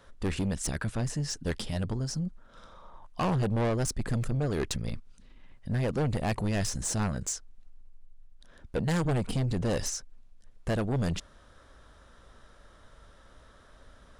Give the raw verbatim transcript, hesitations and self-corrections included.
Their human sacrifices, their cannibalism, all had more or less become familiar to me, and I had learned to acquiesce in silence. But now when it came to this, that a woman